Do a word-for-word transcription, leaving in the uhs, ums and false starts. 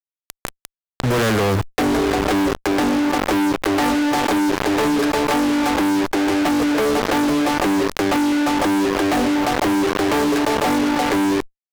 Bulalo.